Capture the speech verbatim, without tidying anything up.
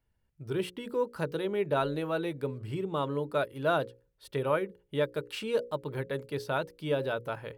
दृष्टि को खतरे में डालने वाले गंभीर मामलों का इलाज स्टेरॉयड या कक्षीय अपघटन के साथ किया जाता है।